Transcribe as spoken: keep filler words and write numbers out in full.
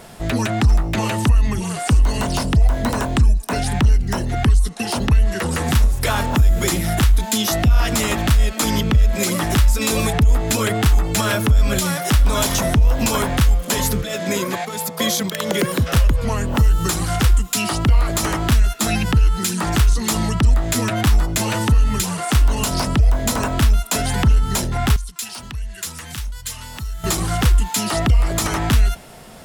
Как бы тут ничто, нет, нет, мы не бедные. Со мной мой друг, мой друг, моя family. Ну а чего мой друг вечно бледный? Мы просто пишем бенгеры. Мой бэкбэк, тут ничто, нет, нет, мы не бедные. Со мной мой друг, мой друг, моя family. Ну а чего мой друг вечно бледный? Мы просто пишем бенгеры. Тут ничто, нет, нет.